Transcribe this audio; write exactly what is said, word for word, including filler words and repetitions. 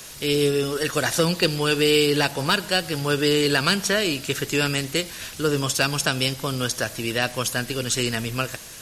eh, el corazón que mueve la comarca, que mueve La Mancha y que efectivamente lo demostramos también con nuestra actividad constante y con ese dinamismo.